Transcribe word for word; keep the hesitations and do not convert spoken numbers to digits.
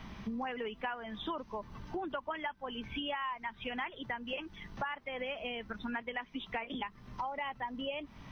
inmueble ubicado en Surco, junto con la Policía Nacional y también parte de eh, personal de la Fiscalía. Ahora también